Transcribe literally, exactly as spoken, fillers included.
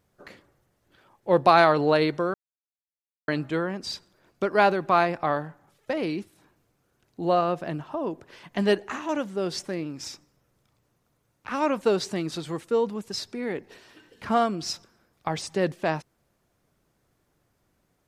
or by our labor, our endurance, but rather by our faith, love, and hope. And that out of those things, out of those things, as we're filled with the Spirit, comes our steadfast